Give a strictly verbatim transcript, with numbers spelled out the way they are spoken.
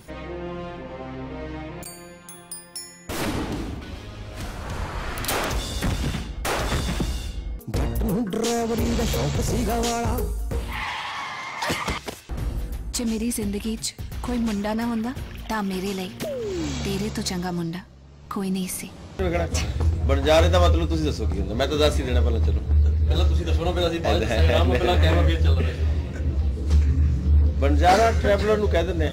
ड्राइवरी दा शौक सीगा वाला जे मेरी जिंदगी च कोई मुंडा ना हुंदा ता मेरे लिए तेरे तो चंगा मुंडा कोई नहीं सी। बन जा रहे दा मतलब तुसी दसो की हुंदा मैं तो दस ही देना पहला चलो पहला तुसी दसो ना पहला सी सलाम पहला कैमरा फिर चल रहा है बन जा रहा ट्रैवलर नु कह देने